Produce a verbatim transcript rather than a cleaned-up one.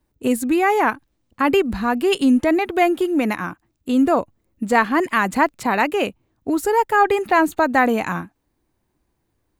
S B ᱟᱭ-ᱟᱜ ᱟᱹᱰᱤ ᱵᱷᱟᱜᱮ internet banking ᱢᱮᱱᱟᱜᱼᱟ ᱾ ᱤᱧ ᱫᱚ ᱡᱟᱦᱟᱱ ᱟᱡᱷᱟᱴ ᱪᱷᱟᱰᱟ ᱜᱮ ᱩᱥᱟᱹᱨᱟ ᱠᱟᱹᱣᱰᱤᱧ ᱴᱨᱟᱱᱥᱯᱷᱟᱨ ᱫᱟᱲᱮᱭᱟᱜᱼᱟ ᱾